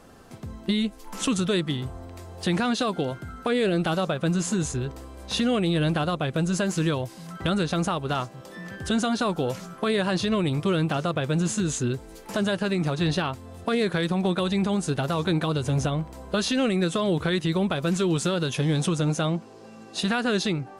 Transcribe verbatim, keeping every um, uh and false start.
一、数值对比，减抗效果，幻月能达到百分之四十，希诺宁也能达到百分之三十六，两者相差不大。增伤效果，幻月和希诺宁都能达到百分之四十，但在特定条件下，幻月可以通过高精通值达到更高的增伤，而希诺宁的专武可以提供百分之五十二的全元素增伤。其他特性，